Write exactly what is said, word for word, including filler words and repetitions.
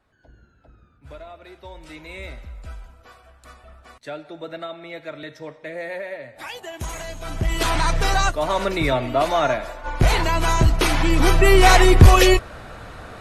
बराबरी तो होंदी नहीं। चल तू बदनामी कर ले छोटे, काम नहीं आंदा मारे।